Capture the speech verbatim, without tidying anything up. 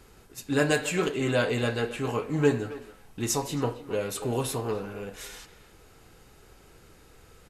la nature et la, et la nature humaine, les sentiments, ce qu'on ressent.